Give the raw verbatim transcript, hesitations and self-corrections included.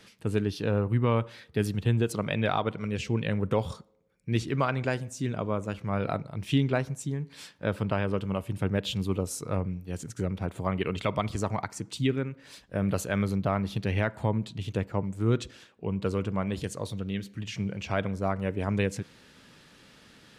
tatsächlich äh, rüber, der sich mit hinsetzt. Und am Ende arbeitet man ja schon irgendwo doch nicht immer an den gleichen Zielen, aber sag ich mal an, an vielen gleichen Zielen. Äh, von daher sollte man auf jeden Fall matchen, so dass ähm, ja, es insgesamt halt vorangeht. Und ich glaube, manche Sachen akzeptieren, ähm, dass Amazon da nicht hinterherkommt, nicht hinterherkommen wird. Und da sollte man nicht jetzt aus unternehmenspolitischen Entscheidungen sagen, ja, wir haben da jetzt